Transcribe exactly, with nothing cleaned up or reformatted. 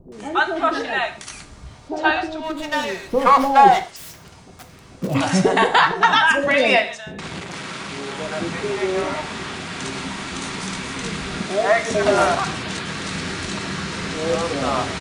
Uncross your legs. Toes towards your nose. Cross legs. That's brilliant. Excellent.